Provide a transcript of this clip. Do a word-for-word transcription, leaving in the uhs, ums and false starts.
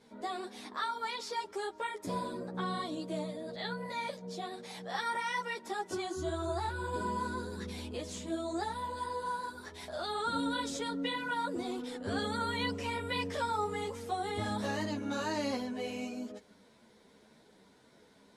I wish I could pretend I didn't need you, but every touch is your love, it's true love. Oh, I should be running, oh, you keep me coming for you. Out in Miami.